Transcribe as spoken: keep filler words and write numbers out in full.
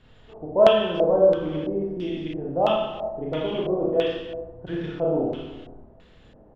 Купальня называют полицейские поезда, при которых было пять крытых ходов.